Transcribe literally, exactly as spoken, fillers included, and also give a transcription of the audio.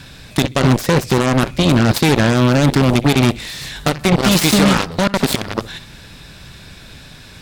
il palinsesto dalla mattina alla sera, era veramente uno di quelli attentissimi.